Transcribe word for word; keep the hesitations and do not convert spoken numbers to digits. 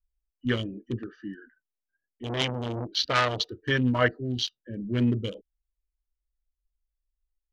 Young interfered, enabling Styles to pin Michaels and win the belt.